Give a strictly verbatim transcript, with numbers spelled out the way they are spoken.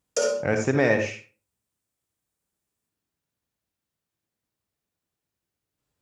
Aí você mexe.